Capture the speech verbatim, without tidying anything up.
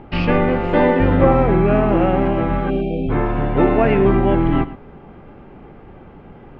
Jamais fond du roi, au royaume rempli